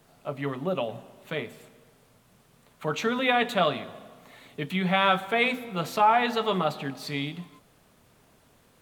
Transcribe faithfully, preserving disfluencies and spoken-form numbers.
of your little faith. For truly I tell you, if you have faith the size of a mustard seed,